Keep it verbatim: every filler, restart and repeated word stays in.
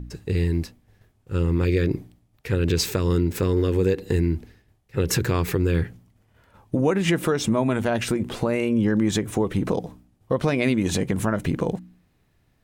and um, I kind of just fell in fell in love with it and kind of took off from there. What is your first moment of actually playing your music for people, or playing any music in front of people?